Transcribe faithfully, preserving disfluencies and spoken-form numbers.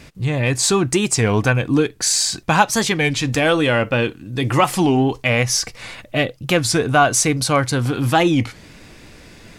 Yeah, it's so detailed, and it looks, perhaps as you mentioned earlier about the Gruffalo-esque, it gives it that same sort of vibe.